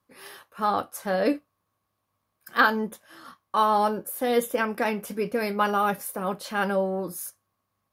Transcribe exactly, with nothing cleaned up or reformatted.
part two. And on Thursday I'm going to be doing my lifestyle channels